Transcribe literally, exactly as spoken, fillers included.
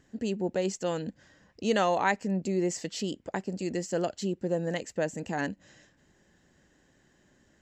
people based on, you know, I can do this for cheap. I can do this a lot cheaper than the next person can.